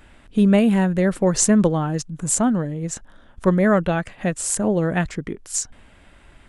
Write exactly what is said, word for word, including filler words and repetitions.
He may have therefore symbolized the sun rays, for Merodach had solar attributes.